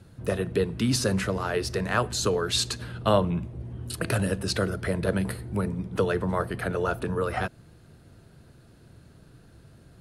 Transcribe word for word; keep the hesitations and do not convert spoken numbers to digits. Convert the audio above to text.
that had been decentralized and outsourced um, kind of at the start of the pandemic when the labor market kind of left and really had